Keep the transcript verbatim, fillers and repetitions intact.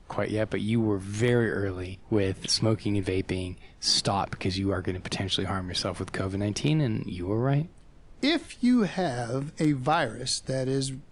quite yet, but you were very early with smoking and vaping. Stop, because you are going to potentially harm yourself with COVID nineteen, and you were right. If you have a virus that is